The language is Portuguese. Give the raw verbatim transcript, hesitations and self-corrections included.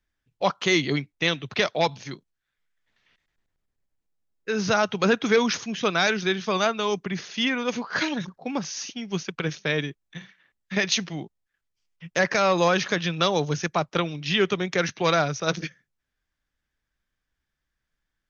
Ok, eu entendo, porque é óbvio. Exato, mas aí tu vê os funcionários deles falando, ah, não, eu prefiro. Eu fico, cara, como assim você prefere? É tipo, é aquela lógica de não, eu vou ser patrão um dia, eu também quero explorar, sabe?